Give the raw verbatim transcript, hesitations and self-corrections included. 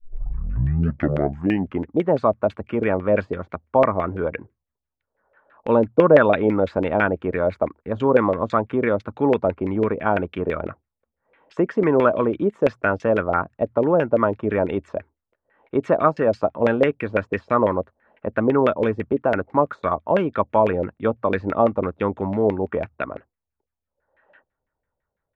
muutaman vinkin, miten saat tästä kirjan versiosta parhaan hyödyn. Olen todella innoissani äänikirjoista ja suurimman osan kirjoista kulutankin juuri äänikirjoina. Siksi minulle oli itsestään selvää, että luen tämän kirjan itse. Itse asiassa olen leikkisästi sanonut, että minulle olisi pitänyt maksaa aika paljon, jotta olisin antanut jonkun muun lukea tämän.